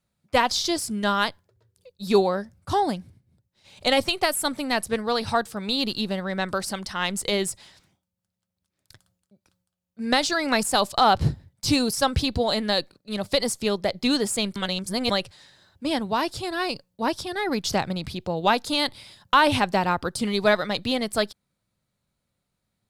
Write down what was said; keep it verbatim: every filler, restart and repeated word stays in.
that's just not your calling. And I think that's something that's been really hard for me to even remember sometimes, is measuring myself up to some people in the, you know, fitness field that do the same thing. Like, man, why can't I, why can't I reach that many people? Why can't I have that opportunity, whatever it might be? And it's like,